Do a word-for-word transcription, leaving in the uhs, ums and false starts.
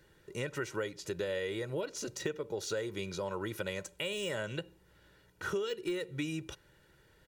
interest rates today, and what's the typical savings on a refinance, and could it be